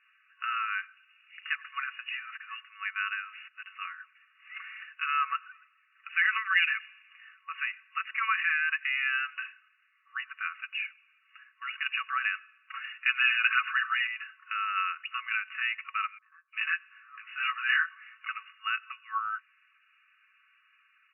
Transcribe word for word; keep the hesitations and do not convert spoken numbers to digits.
Uh, Captain Point has to choose, because ultimately that is the desire. Um, so here's what we're going to do. Let's see. Let's go ahead and read the passage. We're just going to jump right in. And then after we read, uh, I'm going to take about a minute and sit over there and kind of let the word